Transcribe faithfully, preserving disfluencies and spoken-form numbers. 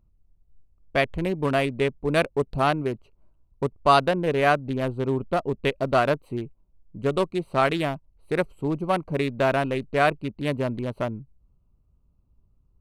ਪੈਠਣੀ ਬੁਣਾਈ ਦੇ ਪੁਨਰ ਉਥਾਨ ਵਿੱਚ ਉਤਪਾਦਨ ਨਿਰਯਾਤ ਦੀਆਂ ਜ਼ਰੂਰਤਾਂ ਉੱਤੇ ਅਧਾਰਤ ਸੀ, ਜਦੋਂ ਕਿ ਸਾੜੀਆਂ ਸਿਰਫ਼ ਸੂਝਵਾਨ ਖਰੀਦਦਾਰਾਂ ਲਈ ਤਿਆਰ ਕੀਤੀਆਂ ਜਾਂਦੀਆਂ ਸਨ।